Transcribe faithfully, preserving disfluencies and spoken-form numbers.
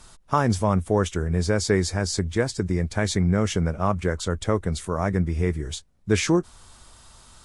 Heinz von Forster in his essays has suggested the enticing notion that objects are tokens for eigenbehaviors. The short